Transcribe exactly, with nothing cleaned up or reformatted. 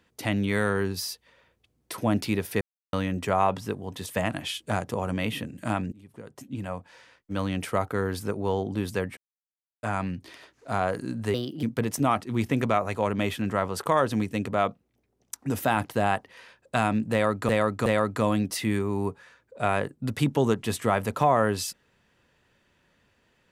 ten years, twenty to fifty million jobs that will just vanish uh, to automation. Um, you've got, you know, a million truckers that will lose their jobs. Um, uh, they, but it's not, we think about like automation and driverless cars, and we think about the fact that um, they are, go they are, go they are going to, uh, the people that just drive the cars